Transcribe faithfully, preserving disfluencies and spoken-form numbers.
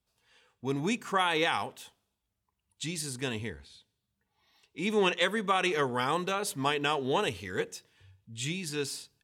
When we cry out, Jesus is going to hear us. Even when everybody around us might not want to hear it, Jesus